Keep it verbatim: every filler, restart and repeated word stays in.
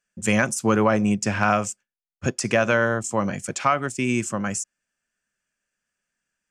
advance? What do I need to have put together for my photography, for my